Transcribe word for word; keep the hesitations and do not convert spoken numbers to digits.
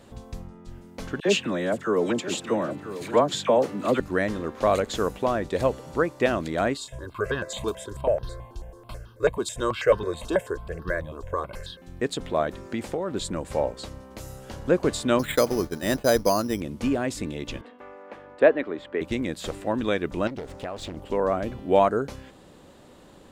Traditionally, after a winter storm, rock salt and other granular products are applied to help break down the ice and prevent slips and falls. Liquid snow shovel is different than granular products. It's applied before the snow falls. Liquid snow shovel is an anti-bonding and de-icing agent. Technically speaking, it's a formulated blend of calcium chloride, water,